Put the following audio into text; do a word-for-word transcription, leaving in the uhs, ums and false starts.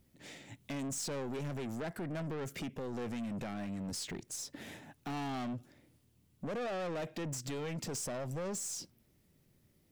And so we have a record number of people living and dying in the streets. Um, what are our electeds doing to solve this?